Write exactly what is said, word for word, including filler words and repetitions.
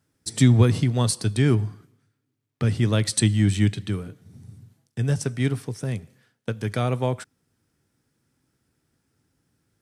do what he wants to do, but he likes to use you to do it. And that's a beautiful thing, that the God of all